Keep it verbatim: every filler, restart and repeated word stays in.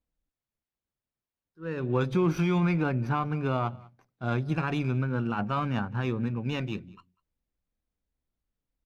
对，我就是用那个，你像那个呃，意大利的那个拉扎尼亚，它有那种面饼嘛，